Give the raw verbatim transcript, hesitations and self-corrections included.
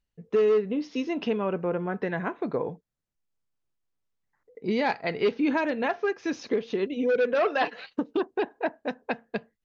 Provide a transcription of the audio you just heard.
The new season came out about a month and a half ago. Yeah, and if you had a Netflix subscription, you would have known that.